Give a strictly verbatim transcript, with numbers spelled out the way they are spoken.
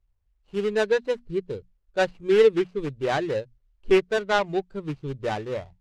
श्रीनगर च स्थित कश्मीर विश्वविद्यालय खेतर दा मुक्ख विश्वविद्यालय है।